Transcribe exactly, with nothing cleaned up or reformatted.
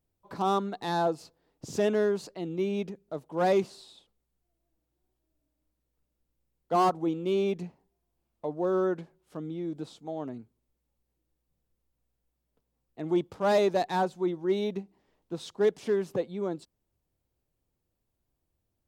come as sinners in need of grace. God, we need a word from you this morning. And we pray that as we read the Scriptures that you inspire,